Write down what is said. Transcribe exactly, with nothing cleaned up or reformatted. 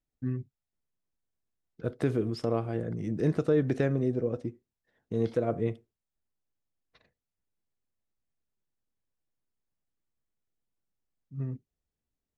مم. اتفق بصراحة. يعني انت طيب بتعمل ايه دلوقتي؟ يعني بتلعب ايه؟ مم.